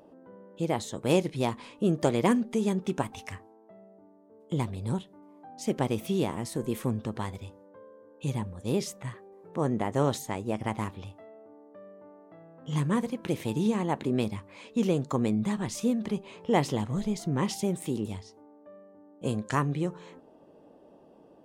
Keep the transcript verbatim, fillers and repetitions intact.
Era soberbia, intolerante y antipática. La menor se parecía a su difunto padre. Era modesta, bondadosa y agradable. La madre prefería a la primera y le encomendaba siempre las labores más sencillas. En cambio,